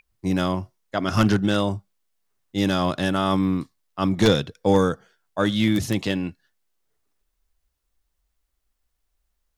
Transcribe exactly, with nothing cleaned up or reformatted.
you know, got my hundred mil, you know, and I'm, I'm good? Or are you thinking,